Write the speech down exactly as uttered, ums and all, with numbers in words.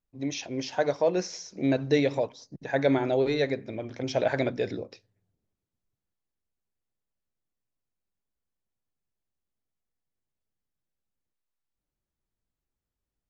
دي مش مش حاجة خالص مادية خالص، دي حاجة معنوية جدا، ما بنتكلمش على أي حاجة مادية دلوقتي.